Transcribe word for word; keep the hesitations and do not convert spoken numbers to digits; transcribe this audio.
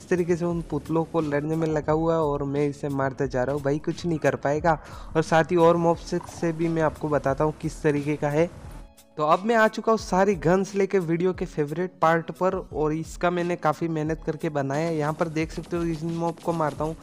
इस तरीके से उन पुतलों को लड़ने में लगा हुआ है और मैं इसे मारते जा रहा हूँ। भाई कुछ नहीं कर पाएगा। और साथ ही और मॉब्स से भी मैं आपको बताता हूँ किस तरीके का है। तो अब मैं आ चुका हूँ सारी गन्स लेके वीडियो के फेवरेट पार्ट पर, और इसका मैंने काफ़ी मेहनत करके बनाया है। यहाँ पर देख सकते हो इस मॉब को मारता हूँ